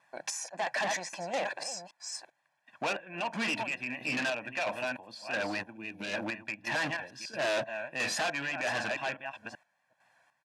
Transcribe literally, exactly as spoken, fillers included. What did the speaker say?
that countries can use? Well, not really to get in, in and out of the Gulf, and of course, uh, with with uh, with big tankers. Uh, uh, Saudi Arabia has a pipe